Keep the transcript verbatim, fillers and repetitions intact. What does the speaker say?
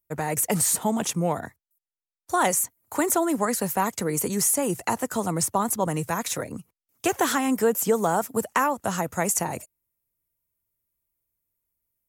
bags, and so much more. Plus, Quince only works with factories that use safe, ethical, and responsible manufacturing. Get the high-end goods you'll love without the high price tag.